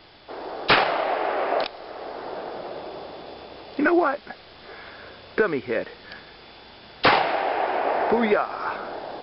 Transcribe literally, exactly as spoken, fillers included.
You know what? Dummy head. Booyah!